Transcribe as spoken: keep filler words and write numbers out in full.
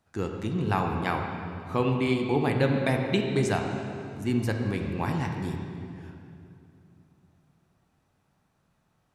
Cửa kính làu nhàu. Không đi bố mày đâm bẹp đít bây giờ. Jim giật mình ngoái lại nhìn.